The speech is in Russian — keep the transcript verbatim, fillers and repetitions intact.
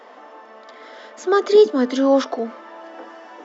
смотреть матрешку